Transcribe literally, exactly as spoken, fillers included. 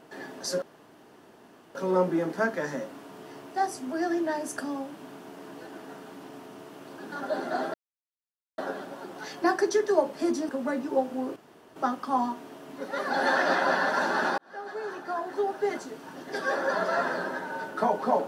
It's a Colombian peckerhead. That's really nice, Cole. Now, could you do a pigeon where you a wood by car? No, really, Cole, do a pigeon. Cole, Cole.